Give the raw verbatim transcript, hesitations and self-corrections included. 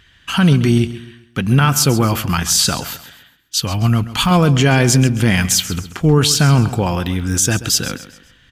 honeybee, but not so well for myself. So I want to apologize in advance for the poor sound quality of this episode.